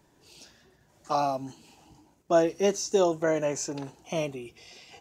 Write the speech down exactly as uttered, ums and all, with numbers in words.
Um, but it's still very nice and handy.